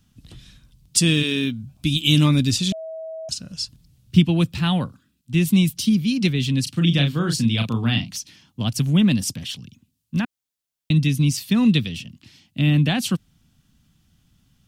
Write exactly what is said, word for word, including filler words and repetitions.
to be in on the decision process. People with power. Disney's T V division is pretty diverse in the upper ranks. Lots of women especially. Not in Disney's film division. And that's